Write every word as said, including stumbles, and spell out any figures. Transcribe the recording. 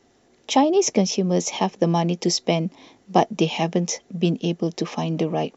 Chinese consumers have the money to spend but they haven't been able to find the right